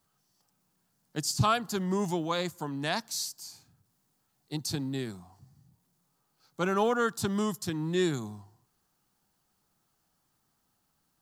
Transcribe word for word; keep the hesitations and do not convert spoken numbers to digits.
It's time to move away from next into new. But in order to move to new,